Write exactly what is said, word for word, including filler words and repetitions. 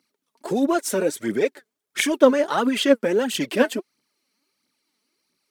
ખૂબ જ સરસ, વિવેક! શું તમે આ વિશે પહેલાં શીખ્યા છો?